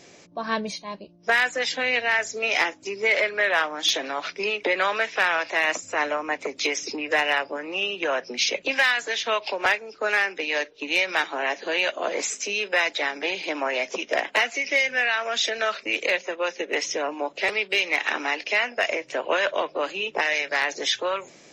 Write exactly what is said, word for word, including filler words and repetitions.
با هم میشنویم. ورزش‌های رزمی از دید علم روانشناختی به نام فراتر از سلامت جسمی و روانی یاد میشه. این ورزش‌ها کمک میکنن به یادگیری مهارت‌های آستی و جنبه حمایتی دارن. از دید علم روانشناختی ارتباط بسیار محکمی بین عملکرد و ارتقاء آگاهی برای ورزشکار